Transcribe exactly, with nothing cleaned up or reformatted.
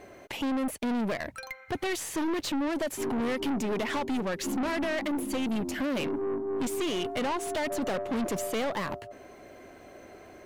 payments anywhere. But there's so much more that Square can do to help you work smarter and save you time. You see, it all starts with our point of sale app.